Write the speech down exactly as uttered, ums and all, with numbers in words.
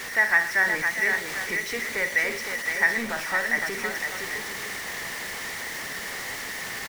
та газраа нэвтрэх төвчөлтэй байж цаг нь болохоор ажиллаж